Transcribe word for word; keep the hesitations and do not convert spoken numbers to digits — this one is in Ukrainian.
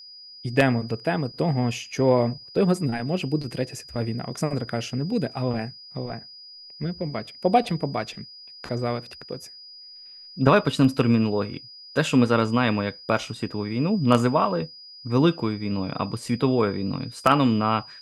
йдемо до теми того, що, хто його знає, може буде третя світова війна. Олександра каже, що не буде, але, але, ми побачимо. Побачимо, побачимо, як казали в тіктоці. Давай почнемо з термінології. Те, що ми зараз знаємо як Першу світову війну, називали Великою війною або Світовою війною станом на